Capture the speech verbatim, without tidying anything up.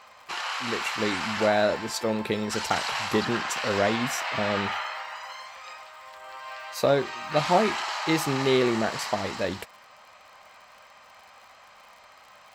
literally where the Storm King's attack didn't erase. Um, so the height is nearly max height there.